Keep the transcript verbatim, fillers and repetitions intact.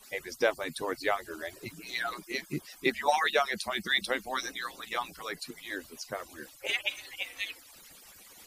maybe it's definitely towards younger. And, you know, if, if you are young at twenty-three and twenty-four, then you're only young for like two years. It's kind of weird. And, and, and